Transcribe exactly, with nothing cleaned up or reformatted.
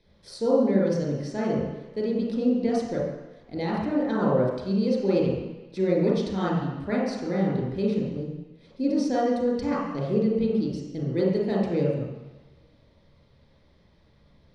so nervous and excited that he became desperate, and after an hour of tedious waiting, during which time he pranced around impatiently, he decided to attack the hated Pinkies and rid the country of them.